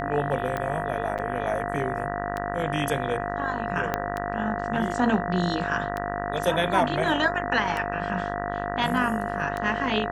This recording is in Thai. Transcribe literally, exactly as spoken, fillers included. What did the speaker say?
รวมหมดเลยเนาะหลายๆหลายๆฟิลเนาะเออดีจังเลยใช่ค่ะมันสนุกดีค่ะแล้วจะแนะนำไหมความที่เนื้อเรื่องมันแปลกนะคะแนะนำค่ะถ้าใคร